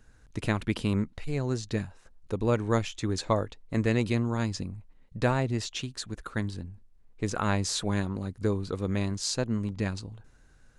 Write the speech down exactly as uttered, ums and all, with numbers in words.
The Count became pale as death. The blood rushed to his heart, and then again rising, dyed his cheeks with crimson. His eyes swam like those of a man suddenly dazzled.